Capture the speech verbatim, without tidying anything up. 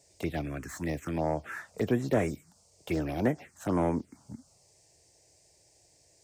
っていたのはですね、その江戸時代っていうのはね、その